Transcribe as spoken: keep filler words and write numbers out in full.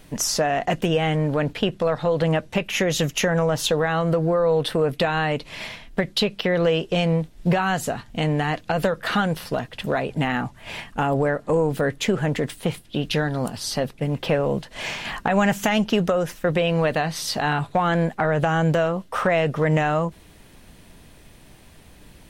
It's, uh, at the end, when people are holding up pictures of journalists around the world who have died, particularly in Gaza, in that other conflict right now, uh, where over two hundred fifty journalists have been killed. I want to thank you both for being with us, uh, Juan Arredondo, Craig Renaud.